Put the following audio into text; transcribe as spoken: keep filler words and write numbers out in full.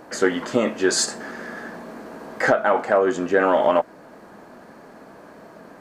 So you can't just cut out calories in general on a